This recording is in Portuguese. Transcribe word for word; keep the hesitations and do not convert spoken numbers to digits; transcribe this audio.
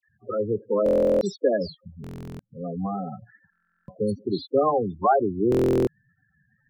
trajetória estética. É uma construção, vários erros,